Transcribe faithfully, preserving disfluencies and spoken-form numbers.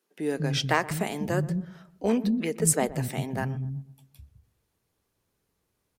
Bürger stark verändert und wird es weiter verändern.